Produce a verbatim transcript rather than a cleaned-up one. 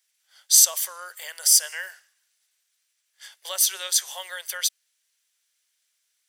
sufferer and a sinner. Blessed are those who hunger and thirst